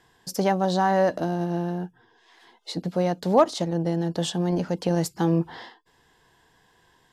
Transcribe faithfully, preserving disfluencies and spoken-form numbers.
Просто я вважаю, що типу, я творча людина, то що мені хотілося там